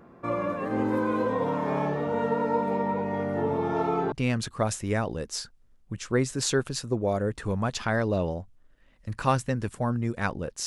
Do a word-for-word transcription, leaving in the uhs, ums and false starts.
Dams across the outlets, which raise the surface of the water to a much higher level and cause them to form new outlets.